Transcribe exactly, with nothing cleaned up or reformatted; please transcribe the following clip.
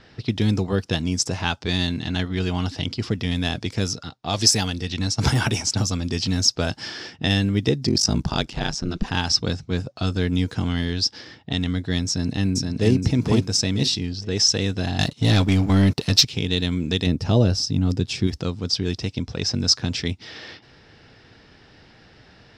Like you're doing the work that needs to happen, and I really want to thank you for doing that because uh, obviously I'm Indigenous. My audience knows I'm Indigenous, but and we did do some podcasts in the past with with other newcomers and immigrants, and and, and they and pinpoint they, the same issues. They say that yeah, we weren't educated, and they didn't tell us, you know, the truth of what's really taking place in this country.